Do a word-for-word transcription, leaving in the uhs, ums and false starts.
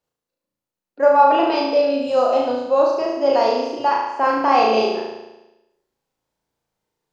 Probablemente vivió en los bosques de la isla Santa Helena.